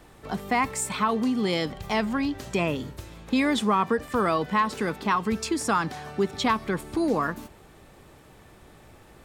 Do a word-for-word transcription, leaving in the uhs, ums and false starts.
affects how we live every day. Here's Robert Furrow, pastor of Calvary Tucson, with chapter four,